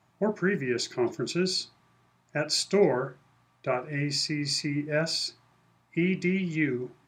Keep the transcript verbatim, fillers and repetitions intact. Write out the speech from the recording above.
or previous conferences at store dot a c c s dot e d u